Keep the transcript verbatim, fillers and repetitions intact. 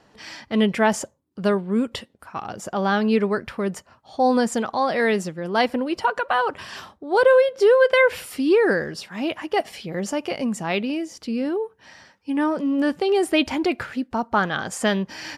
and address the root cause, allowing you to work towards wholeness in all areas of your life. And we talk about, what do we do with our fears, right? I get fears, I get anxieties. Do you? You know, and the thing is, they tend to creep up on us, and